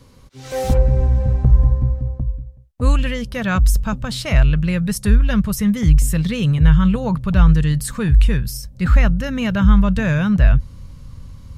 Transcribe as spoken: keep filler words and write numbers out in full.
Ulrika Rapps pappa Kjell blev bestulen på sin vigselring när han låg på Danderyds sjukhus. Det skedde medan han var döende.